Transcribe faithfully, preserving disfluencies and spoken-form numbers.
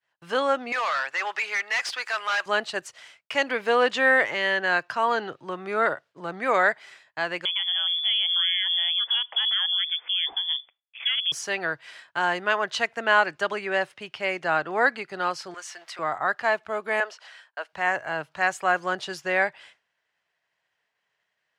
Villa Muir. They will be here next week on Live Lunch. It's Kendra Villager and uh, Colin Lemure. Lemure. Uh, they go singer. Uh, you might want to check them out at W F P K dot org. You can also listen to our archive programs of, pa- of past Live Lunches there.